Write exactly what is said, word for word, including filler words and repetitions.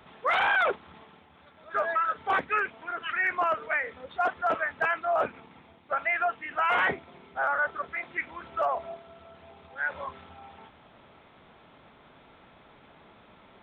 Woo! Los motherfuckers, puros primos, güey. Nosotros vendando sonidos y live para nuestro pinche gusto. Nuevo.